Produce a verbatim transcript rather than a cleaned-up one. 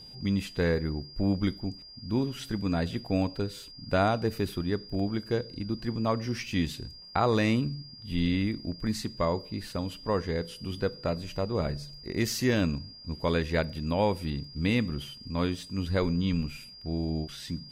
Ministério Público, dos Tribunais de Contas, da Defensoria Pública e do Tribunal de Justiça, além de o principal, que são os projetos dos deputados estaduais. Esse ano, no colegiado de nove membros, nós nos reunimos por